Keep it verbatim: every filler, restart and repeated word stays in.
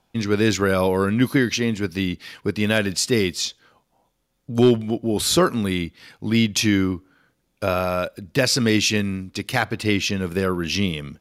with Israel or a nuclear exchange with the with the United States will will certainly lead to uh, decimation, decapitation of their regime.